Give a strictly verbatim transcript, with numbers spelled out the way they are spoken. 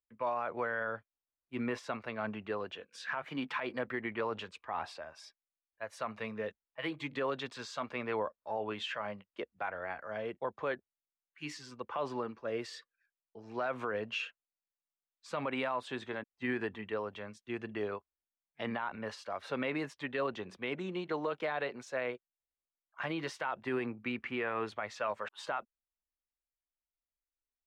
bought where you missed something on due diligence? How can you tighten up your due diligence process? That's something that I think due diligence is something they were always trying to get better at, right? Or put pieces of the puzzle in place, leverage somebody else who's going to do the due diligence, do the do, and not miss stuff. So maybe it's due diligence. Maybe you need to look at it and say, I need to stop doing B P Os myself or stop